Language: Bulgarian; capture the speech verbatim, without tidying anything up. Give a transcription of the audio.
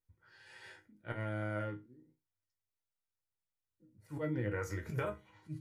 А... Това не е разликата. Да.